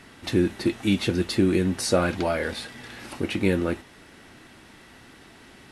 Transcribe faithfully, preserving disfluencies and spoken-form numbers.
to, to each of the two inside wires, which again, like